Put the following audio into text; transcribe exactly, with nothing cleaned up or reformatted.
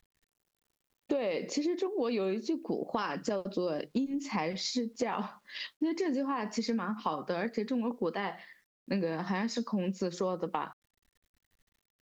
对，其实中国有一句古话叫做"因材施教"，我觉得这句话其实蛮好的，而且中国古代那个好像是孔子说的吧，